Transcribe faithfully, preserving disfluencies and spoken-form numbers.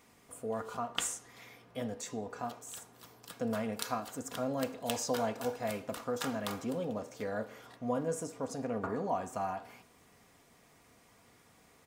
Four of Cups and the Two of Cups, the Nine of Cups. It's kind of like also like, okay, the person that I'm dealing with here, when is this person going to realize that